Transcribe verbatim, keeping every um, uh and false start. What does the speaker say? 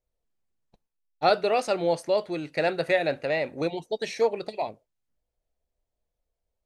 آه الدراسة، المواصلات والكلام ده فعلًا تمام، ومواصلات الشغل طبعًا.